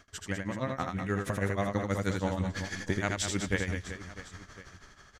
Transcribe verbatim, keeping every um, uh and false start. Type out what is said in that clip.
Disclaimer, and you're welcome with this on the absolute day.